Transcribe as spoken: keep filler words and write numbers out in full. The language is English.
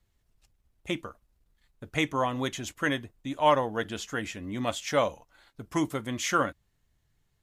Paper. The paper on which is printed the auto registration you must show, the proof of insurance,